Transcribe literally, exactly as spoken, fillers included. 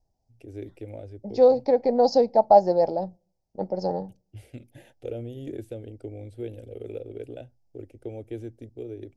que se quemó hace Yo poco. creo que no soy capaz de verla en persona. Para mí es también como un sueño, la verdad, verla, porque como que ese tipo de